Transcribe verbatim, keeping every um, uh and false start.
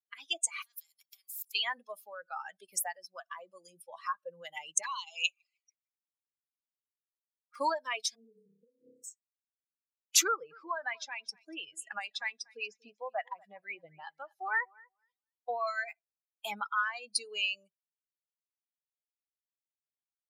I get to heaven and stand before God, because that is what I believe will happen when I die, who am I trying to please? Truly, who am I trying to please? Am I trying to please people that I've never even met before? Or am I doing